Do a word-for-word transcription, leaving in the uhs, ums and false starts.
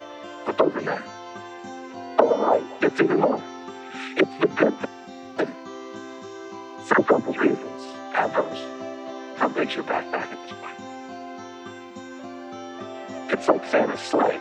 For a couple reasons, at first, what makes your backpack at this point? It's like Santa's sleigh